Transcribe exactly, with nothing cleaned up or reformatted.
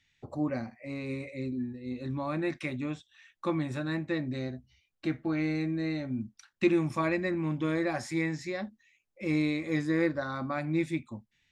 locura, eh, el, eh, el modo en el que ellos comienzan a entender que pueden em, triunfar en el mundo de la ciencia, eh, es de verdad magnífico.